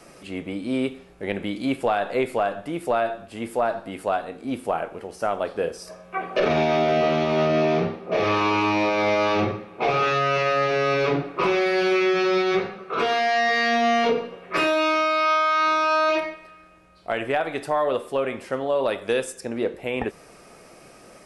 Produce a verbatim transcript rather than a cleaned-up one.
G, B, E are going to be E flat, A flat, D flat, G flat, B flat, and E flat, which will sound like this. Alright, if you have a guitar with a floating tremolo like this, it's going to be a pain to